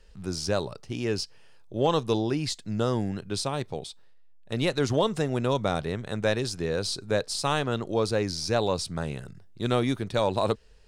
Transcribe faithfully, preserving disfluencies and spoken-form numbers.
the Zealot. He is one of the least known disciples. And yet there's one thing we know about him, and that is this, that Simon was a zealous man. You know, you can tell a lot of